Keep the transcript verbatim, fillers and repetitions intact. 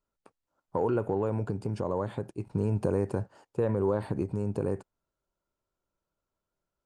هقول لك والله ممكن تمشي على واحد اتنين تلاتة، تعمل واحد اتنين تلاتة.